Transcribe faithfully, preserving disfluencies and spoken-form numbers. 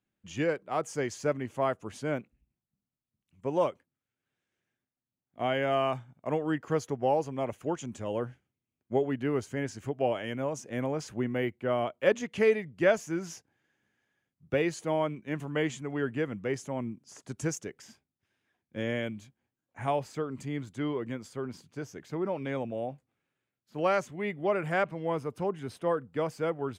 legit, I'd say seventy-five percent. But look, I uh, I don't read crystal balls. I'm not a fortune teller. What we do as fantasy football analysts, analysts we make uh, educated guesses based on information that we are given, based on statistics and how certain teams do against certain statistics. So we don't nail them all. So last week, what had happened was I told you to start Gus Edwards